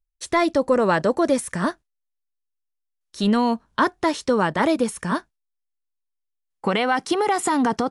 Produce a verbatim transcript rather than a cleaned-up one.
来たいところはどこですか？昨日会った人は誰ですか？これは木村さんが撮っ